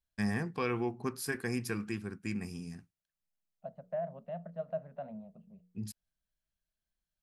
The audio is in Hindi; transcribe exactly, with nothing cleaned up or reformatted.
हैं, पर वो खुद से कहीं चलती फिरती नहीं है। अच्छा, पैर होते हैं पर चलता फिरता नहीं है कुछ भी।